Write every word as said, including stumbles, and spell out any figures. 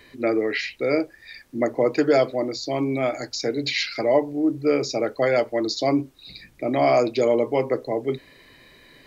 نداشته. مکاتب افغانستان اکثریتش خراب بود. سرکای افغانستان تنها از جلال آباد به کابل